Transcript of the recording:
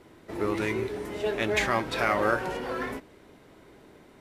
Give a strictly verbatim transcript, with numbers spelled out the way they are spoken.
Building and Trump Tower.